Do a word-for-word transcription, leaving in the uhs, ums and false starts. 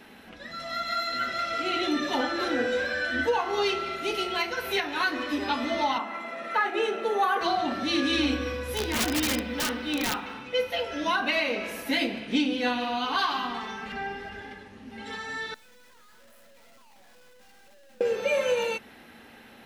天公路，官位已经来到上岸的我，待面大路依依，下面难行，必定我未成意啊！ 弟弟。